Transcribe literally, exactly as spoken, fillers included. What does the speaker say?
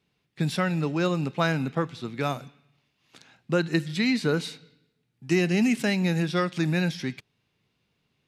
concerning the will and the plan and the purpose of God. But if Jesus did anything in his earthly ministry